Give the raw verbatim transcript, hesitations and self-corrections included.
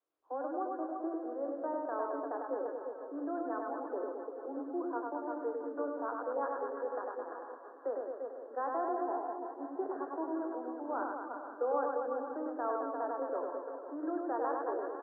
ᱦᱚᱲᱢᱚ ᱥᱮᱫᱛᱮ ᱤᱨᱟᱹᱞ ᱥᱟᱭ ᱠᱟᱹᱣᱰᱤ ᱠᱟᱛᱮ ᱠᱤᱞᱳ ᱧᱟᱢᱚᱜ ᱛᱮ ᱩᱱᱠᱩ ᱦᱟᱹᱠᱩ ᱜᱮ ᱵᱮᱥᱤ ᱫᱚ ᱥᱟᱵ ᱨᱮᱭᱟᱜ ᱨᱤᱠᱟᱹ ᱛᱟᱦᱮᱱᱟ ᱥᱮ ᱜᱟᱰᱟ ᱨᱮᱦᱚᱸ ᱤᱪᱟᱹᱜ ᱦᱟᱹᱠᱩ ᱜᱮ ᱩᱱᱠᱩᱣᱟᱜ ᱫᱚᱨ ᱯᱩᱱᱥᱟᱭ ᱠᱟᱹᱣᱰᱤ ᱠᱟᱛᱮ ᱫᱚ ᱠᱤᱞᱳ ᱪᱟᱞᱟᱜ ᱨᱮ